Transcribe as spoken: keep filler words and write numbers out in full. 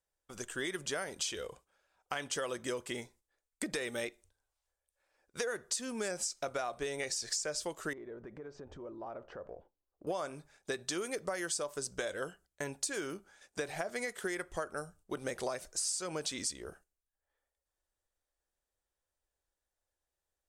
of the Creative Giant Show. I'm Charlie Gilkey. Good day, mate. There are two myths about being a successful creative that get us into a lot of trouble. One, that doing it by yourself is better, and two, that having a creative partner would make life so much easier.